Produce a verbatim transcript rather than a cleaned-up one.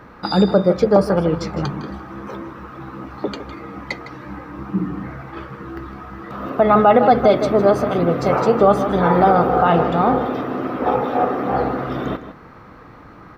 அடுப்பை வச்சு தோசை கல் வச்சுக்கலாம். இப்போ நம்ம அடுப்பத்தை வச்சு தோசை கல் வச்சாச்சு. தோசை கல் நல்லா காயிட்டோம்.